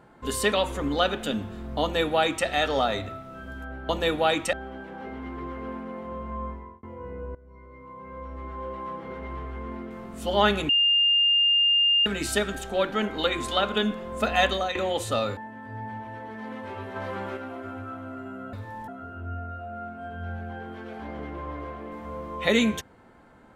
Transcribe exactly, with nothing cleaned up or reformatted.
They set off from Leverton on their way to Adelaide. On their way to Flying in seventy-seventh Squadron leaves Leverton for Adelaide also. Heading